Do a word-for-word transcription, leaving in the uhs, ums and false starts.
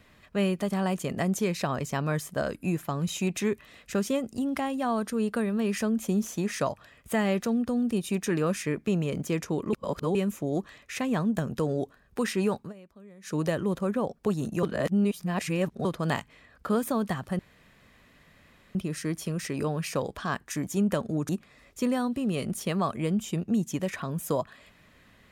为大家来简单介绍一下 M E R S 的预防须知。首先应该要注意个人卫生，勤洗手，在中东地区滞留时避免接触骆驼、蝙蝠、山羊等动物，不食用未烹饪熟的骆驼肉，不饮用的骆驼奶，咳嗽打喷嚏时请使用手帕、纸巾等物质，尽量避免前往人群密集的场所，